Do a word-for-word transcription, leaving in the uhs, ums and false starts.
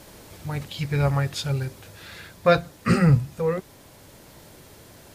Might keep it, I might sell it. But the